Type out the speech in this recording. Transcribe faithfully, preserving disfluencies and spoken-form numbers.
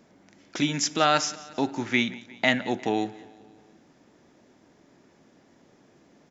Cleanz Plus, Ocuvite and Oppo.